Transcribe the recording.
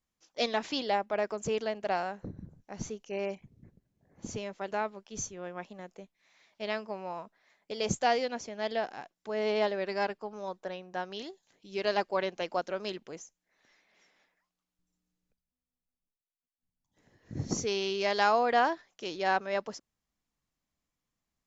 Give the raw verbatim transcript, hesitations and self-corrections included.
en la fila para conseguir la entrada. Así que sí, me faltaba poquísimo, imagínate. Eran como, el Estadio Nacional ah, puede albergar como treinta mil y yo era la cuarenta y cuatro mil, pues. Sí, a la hora que ya me había puesto